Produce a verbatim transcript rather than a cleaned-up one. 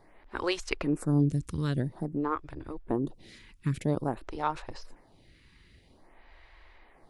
At least it confirmed that the letter had not been opened after it left the office.